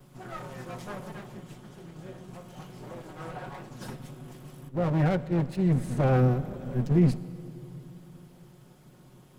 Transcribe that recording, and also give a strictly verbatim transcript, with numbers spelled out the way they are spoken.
Well, we hope to achieve uh, at least